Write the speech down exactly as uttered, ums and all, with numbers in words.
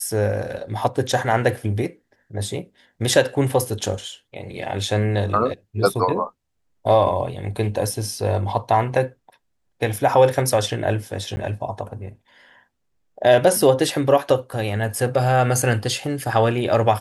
بس آه، محطة شحن عندك في البيت ماشي، مش هتكون فاست تشارج يعني علشان اه بجد الفلوس وكده. والله. اه اه يعني ممكن تأسس آه، محطة عندك تكلف لها حوالي خمسة وعشرين ألف عشرين ألف أعتقد يعني. آه، بس وهتشحن براحتك يعني، هتسيبها مثلا تشحن في حوالي أربع